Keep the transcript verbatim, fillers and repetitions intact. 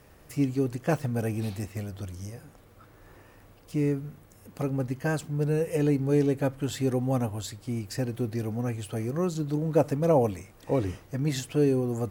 θηρία ότι κάθε μέρα γίνεται η Θεία Λειτουργία και πραγματικά, ας πούμε, έλεγε, μου έλεγε κάποιος ιερομόναχος εκεί, ξέρετε ότι οι ιερομόναχοι στο Άγιον Όρος λειτουργούν κάθε μέρα όλοι. όλοι. Εμείς στο